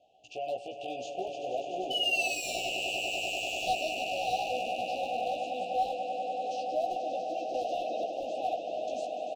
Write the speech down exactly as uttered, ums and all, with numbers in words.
Channel fifteen Sports Director. I think before that was the control. Motion was ball. Struggled from the free throw line in the first half. Just